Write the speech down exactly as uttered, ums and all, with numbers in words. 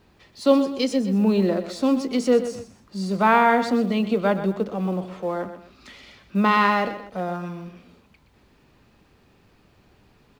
Soms is het moeilijk, soms is het zwaar, soms denk je, waar doe ik het allemaal nog voor? Maar um,